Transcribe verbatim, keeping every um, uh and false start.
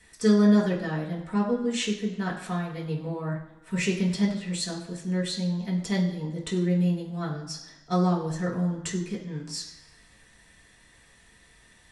Still another died, and probably she could not find any more, for she contented herself with nursing and tending the two remaining ones, along with her own two kittens.